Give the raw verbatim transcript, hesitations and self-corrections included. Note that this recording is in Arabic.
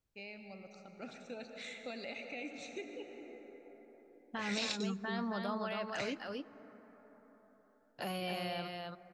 كام ولا اتخرجت ولا ولا ايه حكايتي؟ فهماكي، هو فعلا الموضوع مرعب قوي. آم،